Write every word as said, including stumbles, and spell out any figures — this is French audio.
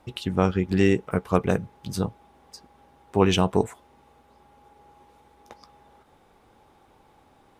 et qui va régler un problème, disons, pour les gens pauvres.